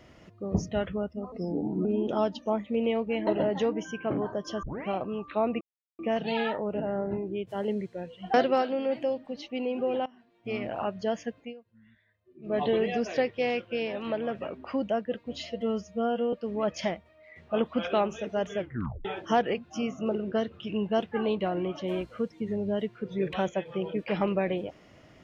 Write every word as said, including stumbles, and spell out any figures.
को स्टार्ट हुआ था, तो आज पाँच महीने हो गए और जो भी सीखा बहुत अच्छा सीखा, काम भी कर रहे हैं और ये तालीम भी पढ़ रहे हैं। घर वालों ने तो कुछ भी नहीं बोला कि आप जा सकती हो, बट दूसरा क्या है कि मतलब खुद अगर कुछ रोजगार हो तो वो अच्छा है, मतलब खुद काम से कर सकते। हर एक चीज़ मतलब घर की घर पे नहीं डालनी चाहिए, खुद की जिम्मेदारी खुद भी उठा सकते हैं क्योंकि हम बड़े हैं।